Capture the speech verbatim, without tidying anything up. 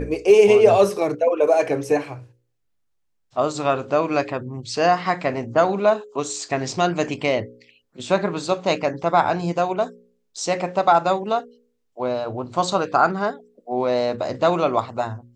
ايه هي قول. اصغر دولة بقى كمساحة؟ أصغر دولة كمساحة كانت دولة، بص كان اسمها الفاتيكان. مش فاكر بالظبط هي كانت تبع أنهي دولة، بس هي كانت تبع دولة و... وانفصلت عنها وبقت دولة لوحدها.